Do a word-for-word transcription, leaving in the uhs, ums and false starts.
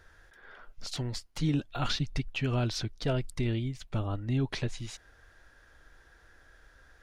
Son style architectural se caractérise par un néoclassicisme.